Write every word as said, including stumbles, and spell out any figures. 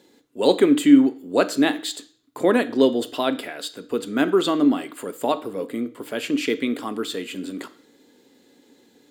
Welcome to What's Next, CoreNet Global's podcast that puts members on the mic for thought-provoking, profession-shaping conversations and